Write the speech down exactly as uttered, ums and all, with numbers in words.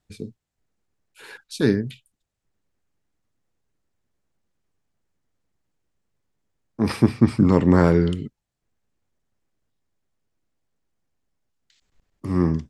Sí, sí. Normal. Mm.